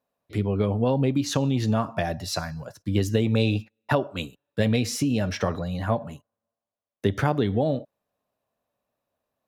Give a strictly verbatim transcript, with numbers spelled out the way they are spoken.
People go, well, maybe Sony's not bad to sign with because they may help me. They may see I'm struggling and help me. They probably won't.